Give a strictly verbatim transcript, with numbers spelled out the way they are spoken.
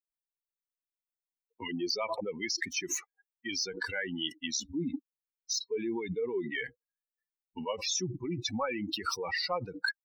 Внезапно выскочив из-за крайней избы с полевой дороги, во всю прыть маленьких лошадок